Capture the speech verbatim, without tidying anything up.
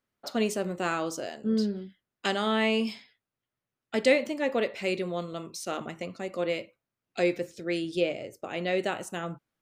twenty-seven thousand. Mm. And I I don't think I got it paid in one lump sum. I think I got it over three years, but I know that is now